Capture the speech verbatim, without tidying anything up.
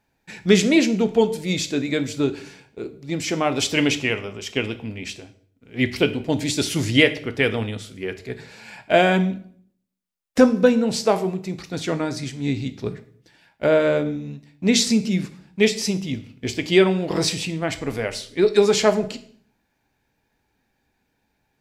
Mas mesmo do ponto de vista, digamos, de, podíamos chamar da extrema-esquerda, da esquerda comunista, e, portanto, do ponto de vista soviético, até da União Soviética, um, também não se dava muita importância ao nazismo e a Hitler. Um, neste sentido, neste sentido, este aqui era um raciocínio mais perverso. Eles achavam que